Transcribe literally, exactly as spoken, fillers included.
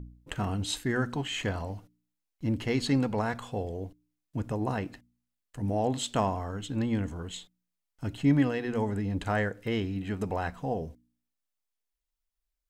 ton spherical shell encasing the black hole with the light from all the stars in the universe accumulated over the entire age of the black hole.